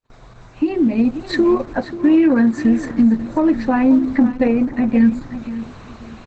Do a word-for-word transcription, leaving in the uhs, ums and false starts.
He made two appearances in the qualifying campaign against